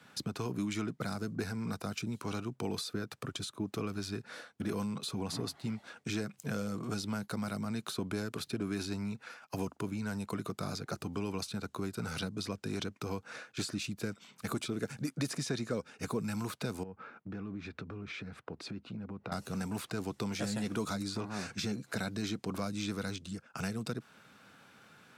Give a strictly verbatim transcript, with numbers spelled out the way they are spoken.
jsme toho využili právě během natáčení pořadu Polosvět pro Českou televizi, kdy on souhlasil s tím, že e, vezme kameramany k sobě prostě do vězení a odpoví na několik otázek. A to bylo vlastně takový ten hřeb, zlatý hřeb toho, že slyšíte jako člověka. Vždycky se říkalo, jako nemluvte o Bělovi, že to byl šéf podsvětí nebo tak, nemluvte o tom, že Jasně. někdo hajzl, že krade, že podvádí, že vraždí. A najednou tady